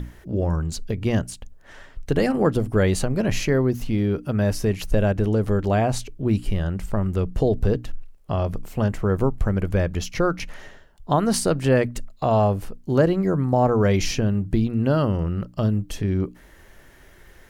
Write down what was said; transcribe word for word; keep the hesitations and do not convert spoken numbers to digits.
warns against. Today on Words of Grace, I'm going to share with you a message that I delivered last weekend from the pulpit of Flint River Primitive Baptist Church on the subject of letting your moderation be known unto.